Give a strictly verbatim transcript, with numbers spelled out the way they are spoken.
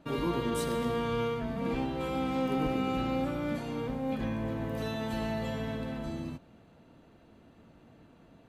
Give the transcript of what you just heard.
Bulurum seni.